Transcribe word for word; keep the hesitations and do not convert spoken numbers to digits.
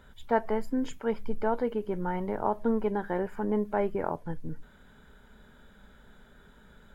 Stattdessen spricht die dortige Gemeindeordnung generell von den Beigeordneten.